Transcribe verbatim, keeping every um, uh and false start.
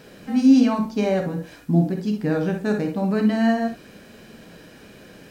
Vie entière, mon petit cœur, je ferai ton bonheur.